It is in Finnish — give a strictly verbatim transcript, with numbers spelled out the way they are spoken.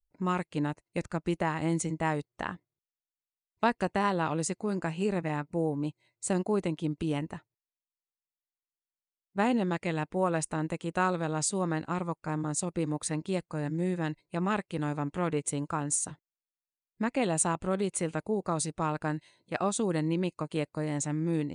markkinat, jotka pitää ensin täyttää. Vaikka täällä olisi kuinka hirveä buumi, se on kuitenkin pientä. Väinö Mäkelä puolestaan teki talvella Suomen arvokkaimman sopimuksen kiekkojen myyvän ja markkinoivan Prodigyn kanssa. Mäkelä saa Prodigylta kuukausipalkan ja osuuden nimikkokiekkojensa myynnistä.